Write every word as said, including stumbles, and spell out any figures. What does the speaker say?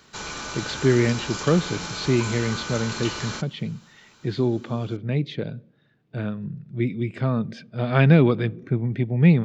experiential process of seeing, hearing, smelling, tasting, touching is all part of nature. Um, we, we can't... Uh, I know what they, people mean